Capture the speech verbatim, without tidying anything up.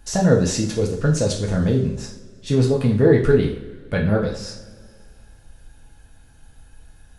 Center of the seats was the princess with her maidens. She was looking very pretty, but nervous.